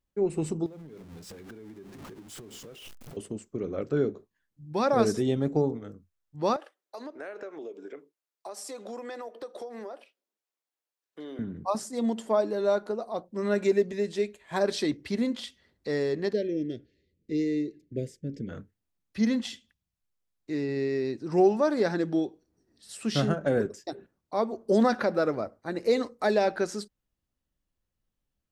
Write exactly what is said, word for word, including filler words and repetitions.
O sosu bulamıyorum mesela. Gravy dedikleri bir sos var. O sos buralarda yok. Var Öyle de yemek olmuyor. Var ama nereden bulabilirim? asya gurme nokta com var. Hmm. Asya mutfağı ile alakalı aklına gelebilecek her şey. Pirinç e, ne derler ona? E, Basmati mi? Pirinç e, rol var ya hani bu sushi. Aha, evet. Abi ona kadar var. Hani en alakasız